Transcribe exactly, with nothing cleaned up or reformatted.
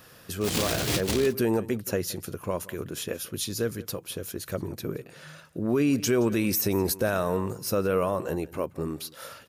was right, okay, we're doing a big tasting for the Craft Guild of Chefs, which is every top chef is coming to it. We drill these things down so there aren't any problems.